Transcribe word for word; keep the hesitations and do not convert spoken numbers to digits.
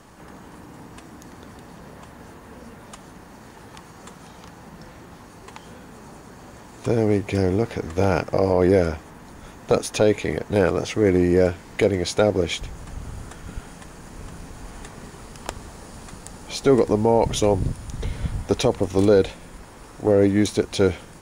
There we go, look at that. Oh yeah, that's taking it now. That's really uh, getting established. Still got the marks on the top of the lid where I used it to